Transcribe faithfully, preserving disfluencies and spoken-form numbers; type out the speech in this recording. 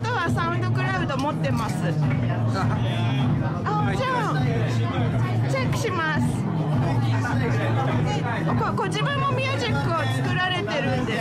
夫はサウンドクラウド持ってます。あ、じゃあチェックします。こご自分もミュージックを作られてるんです